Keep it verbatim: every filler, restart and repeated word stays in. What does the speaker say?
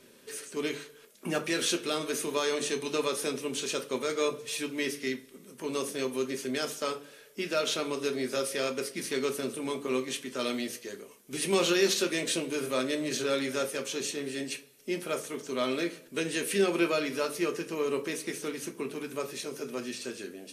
w których na pierwszy plan wysuwają się budowa centrum przesiadkowego, śródmiejskiej północnej obwodnicy miasta i dalsza modernizacja Beskidzkiego Centrum Onkologii Szpitala Miejskiego. Być może jeszcze większym wyzwaniem niż realizacja przedsięwzięć infrastrukturalnych będzie finał rywalizacji o tytuł Europejskiej Stolicy Kultury dwa tysiące dwudziestej dziewiątej.